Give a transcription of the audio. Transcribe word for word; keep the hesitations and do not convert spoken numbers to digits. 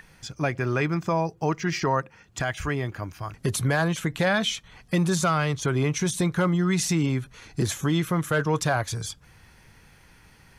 like the Lebenthal Ultra Short Tax-Free Income Fund. It's managed for cash and designed so the interest income you receive is free from federal taxes.